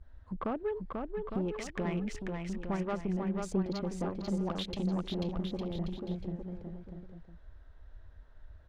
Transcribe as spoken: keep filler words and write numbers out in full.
Godwin, Godwin, he exclaimed, exclaimed, while Rosamond seated herself and watched him watch the open window.